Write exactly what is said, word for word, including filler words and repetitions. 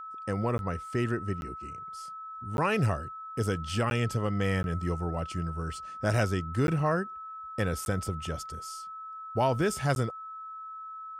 and one of my favorite video games. Reinhardt is a giant of a man in the Overwatch universe that has a good heart and a sense of justice. While this has an